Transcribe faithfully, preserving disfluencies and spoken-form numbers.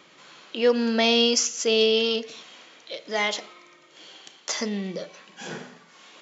You may see that turned.